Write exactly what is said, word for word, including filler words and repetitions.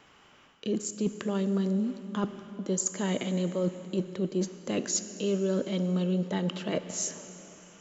Its deployment up the sky enabled it to detect aerial and maritime threats.